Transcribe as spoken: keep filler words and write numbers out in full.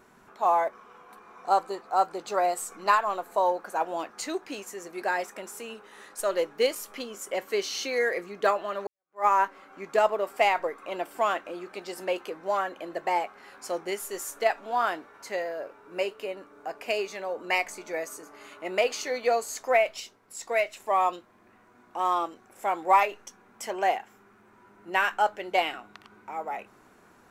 part of the of the dress, not on a fold, because I want two pieces, if you guys can see, so that this piece, if it's sheer, if you don't want to wear a bra, you double the fabric in the front and you can just make it one in the back. So this is step one to making occasional maxi dresses. And make sure you'll scratch scratch from um from right to left, not up and down. All right.